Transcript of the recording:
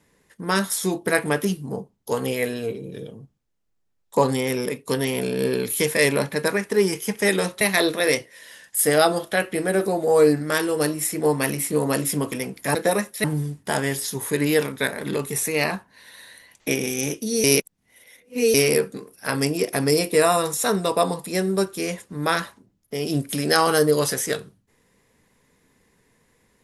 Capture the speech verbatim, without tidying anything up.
más su pragmatismo con el, con el, con el jefe de los extraterrestres, y el jefe de los extraterrestres al revés. Se va a mostrar primero como el malo, malísimo, malísimo, malísimo que le encanta terrestre, a ver sufrir lo que sea. eh, y eh, a, medi- a medida que va avanzando, vamos viendo que es más eh, inclinado a la negociación.